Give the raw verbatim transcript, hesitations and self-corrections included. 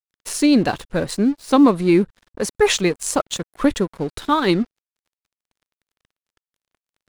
seen that person, some of you, especially at such a critical time.